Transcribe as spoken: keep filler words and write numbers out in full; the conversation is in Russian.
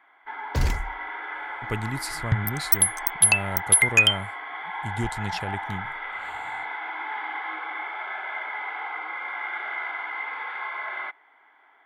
поделиться с вами мыслью, которая идет в начале книги.